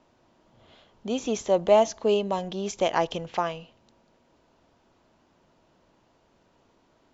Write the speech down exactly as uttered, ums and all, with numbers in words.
this is the best Kuih Manggis that I can find